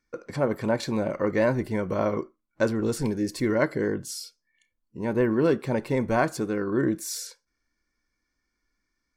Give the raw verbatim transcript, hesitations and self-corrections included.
kind of a connection that organically came about as we were listening to these two records. You know, they really kind of came back to their roots.